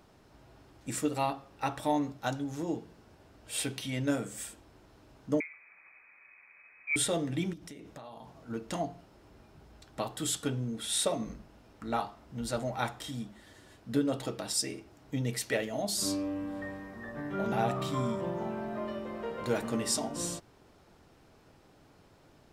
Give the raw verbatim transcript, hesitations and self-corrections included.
Il faudra apprendre à nouveau ce qui est neuf. Donc, nous sommes limités par le temps, par tout ce que nous sommes là. Nous avons acquis de notre passé une expérience, on a acquis de la connaissance.